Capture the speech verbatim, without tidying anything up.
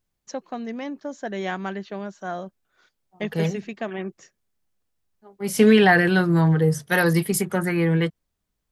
Esos condimentos se le llama lechón asado, Ok, específicamente. son muy similares los nombres, pero es difícil conseguir un lechón.